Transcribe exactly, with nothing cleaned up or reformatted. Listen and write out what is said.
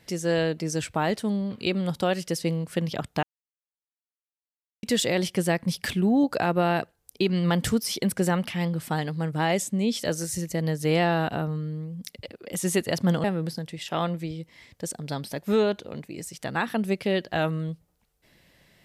diese, diese Spaltung eben noch deutlich. Deswegen finde ich auch das politisch ehrlich gesagt nicht klug, aber eben, man tut sich insgesamt keinen Gefallen und man weiß nicht, also es ist jetzt ja eine sehr, ähm, es ist jetzt erstmal eine, wir müssen natürlich schauen, wie das am Samstag wird und wie es sich danach entwickelt. Ähm,